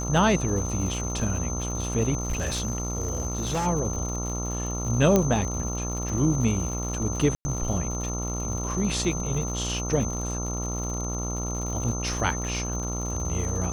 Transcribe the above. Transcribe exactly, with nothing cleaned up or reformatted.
Neither of these returnings was very pleasant or desirable. No magnet drew me to a given point, increasing in its strength of attraction the nearer